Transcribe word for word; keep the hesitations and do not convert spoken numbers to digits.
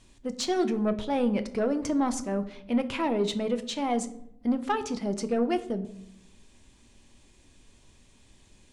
The children were playing at going to Moscow in a carriage made of chairs and invited her to go with them.